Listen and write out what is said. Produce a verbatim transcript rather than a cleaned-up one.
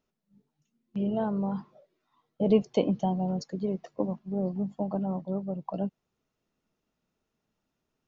Iyi nama yari ifite insanganyamatsiko igira iti “Kubaka urwego rw'imfungwa n'abagororwa rukora